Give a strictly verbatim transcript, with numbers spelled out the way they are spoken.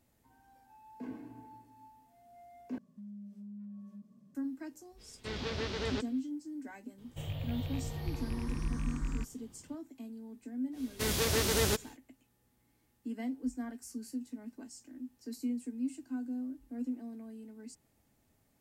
From pretzels to Dungeons and Dragons, Northwestern German Department hosted its twelfth annual German Immersion on Saturday. The event was not exclusive to Northwestern, so students from U Chicago, Northern Illinois University,